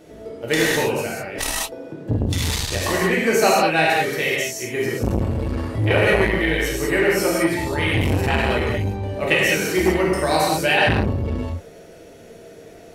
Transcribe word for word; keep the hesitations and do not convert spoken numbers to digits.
I think it's full of that, right? Yeah, we can pick this up and it actually takes, it gives us, the other thing we can do is if we give us some of these greens that have like, okay, so this means we wouldn't cross as bad.